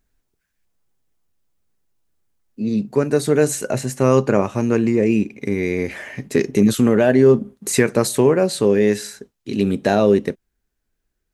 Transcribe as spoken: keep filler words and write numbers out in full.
¿Y cuántas horas has estado trabajando al día ahí? Eh, ¿te- ¿tienes un horario, ciertas horas o es ilimitado y te...